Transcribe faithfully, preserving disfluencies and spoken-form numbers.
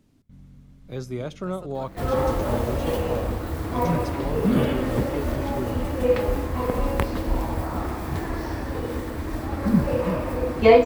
As the astronaut walked into the Traversal Hall, he transformed into a notebook material.